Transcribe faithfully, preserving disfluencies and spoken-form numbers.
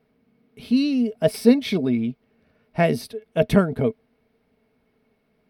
he essentially has a turncoat.